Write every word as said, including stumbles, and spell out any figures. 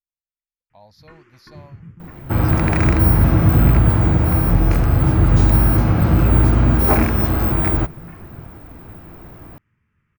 Also, the song...